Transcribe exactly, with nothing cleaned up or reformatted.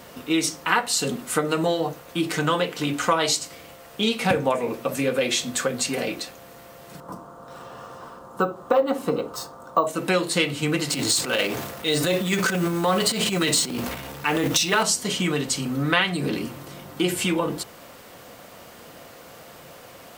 is absent from the more economically priced eco model of the Ovation twenty-eight. The benefit of the built-in humidity display is that you can monitor humidity and adjust the humidity manually if you want.